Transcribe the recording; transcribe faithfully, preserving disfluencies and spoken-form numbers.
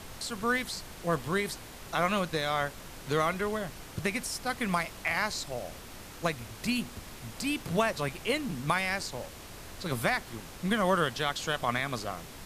boxer briefs or briefs. I don't know what they are. They're underwear, but they get stuck in my asshole, like deep, deep wedge, like in my asshole. It's like a vacuum. I'm gonna order a jock strap on Amazon.